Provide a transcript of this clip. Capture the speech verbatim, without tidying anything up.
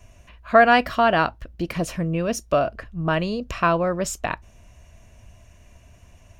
Her and I caught up because her newest book, Money, Power, Respect,